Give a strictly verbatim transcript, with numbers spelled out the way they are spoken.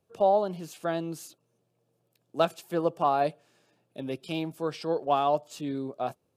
Paul and his friends left Philippi, and they came for a short while to uh,